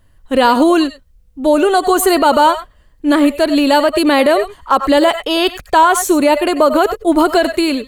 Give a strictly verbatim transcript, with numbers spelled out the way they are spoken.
राहुल, बोलू नकोस रे बाबा, नाहीतर लीलावती मॅडम आपल्याला एक तास सूर्याकडे बघत उभं करतील.